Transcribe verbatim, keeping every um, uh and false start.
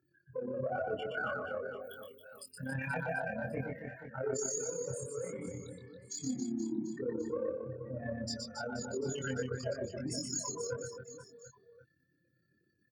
And I had that, and I think I was so afraid to go low, and I was always trying to protect the pieces.